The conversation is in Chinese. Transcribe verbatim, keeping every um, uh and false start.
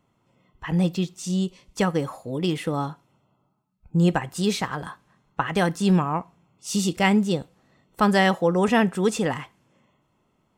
把那只鸡交给狐狸说，你把鸡杀了，拔掉鸡毛，洗洗干净，放在火炉上煮起来。